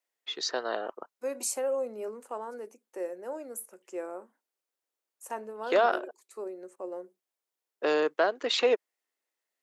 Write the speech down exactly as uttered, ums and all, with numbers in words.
Bir şey sen ayarla. Böyle bir şeyler oynayalım falan dedik de ne oynasak ya? Sende var ya, mı böyle kutu oyunu falan? E, ben de şey